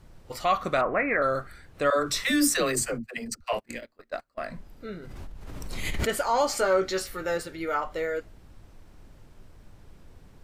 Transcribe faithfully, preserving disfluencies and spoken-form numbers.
we'll talk about later, there are two silly symphonies called The Ugly Duckling. Hmm. This also, just for those of you out there